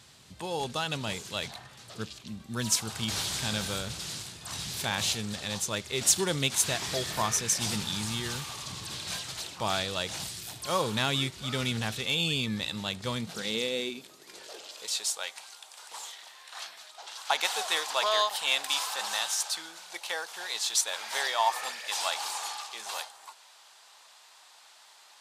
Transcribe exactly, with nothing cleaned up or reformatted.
bull, dynamite, like, re rinse, repeat kind of a fashion, and it's like, it sort of makes that whole process even easier by, like, oh, now you, you don't even have to aim, and, like, going for A A, it's just, like, I get that there, like, well, there can be finesse to the character, it's just that very often it, like, is, like,